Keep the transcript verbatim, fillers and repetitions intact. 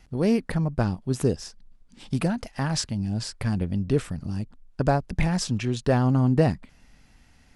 The way it come about was this. He got to asking us, kind of indifferent-like, about the passengers down on deck.